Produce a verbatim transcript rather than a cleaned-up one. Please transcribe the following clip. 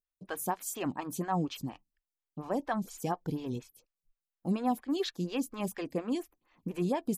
Это совсем антинаучное. В этом вся прелесть. У меня в книжке есть несколько мест, где я писала